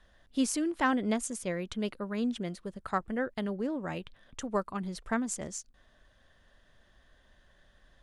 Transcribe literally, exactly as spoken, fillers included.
He soon found it necessary to make arrangements with a carpenter and a wheelwright to work on his premises.